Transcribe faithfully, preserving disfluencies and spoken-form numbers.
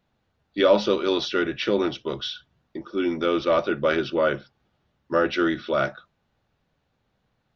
He also illustrated children's books, including those authored by his wife, Marjorie Flack.